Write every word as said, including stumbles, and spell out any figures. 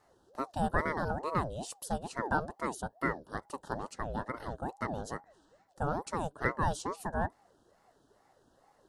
더 대관한 언론은 이십 세기 전반부터 있었던 바티칸의 전략을 알고 있다면서 동원초의 과거의 실수를